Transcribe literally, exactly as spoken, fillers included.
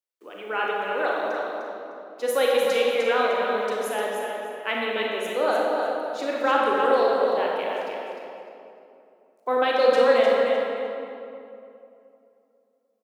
when you're robbing the world. Just like if J K Rowling would have said, I'm going to make this book, she would have robbed the world of that gift. Or Michael Jordan